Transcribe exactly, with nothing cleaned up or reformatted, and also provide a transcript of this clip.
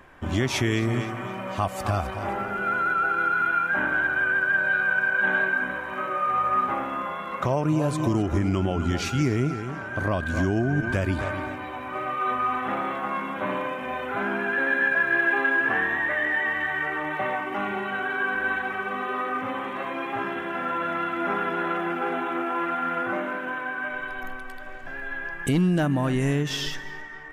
گویش هفته. کاری از گروه نمایشی رادیو دری. این نمایش